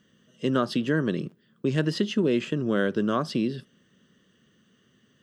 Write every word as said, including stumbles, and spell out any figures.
In Nazi Germany, we had the situation where the Nazis